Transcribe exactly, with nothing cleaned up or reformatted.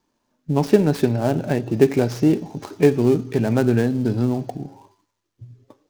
L'ancienne nationale a été déclassée entre Évreux et La Madeleine-de-Nonancourt.